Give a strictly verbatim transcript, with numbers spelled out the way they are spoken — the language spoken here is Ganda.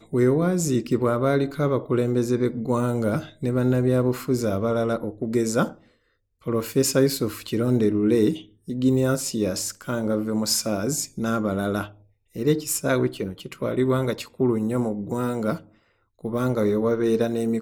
weewaaziikibwa abaaliko abakulembeze b'eggwanga ne bannabyabufuzi abalala okugeza Pulofeesa Yusuf Kironde Lule, Ignatius Kangave Musaazi n'abalala. Era ekisaawe kino kitwalibwa nga kikulu nnyo mu ggwanga kubanga we wabeera n'emi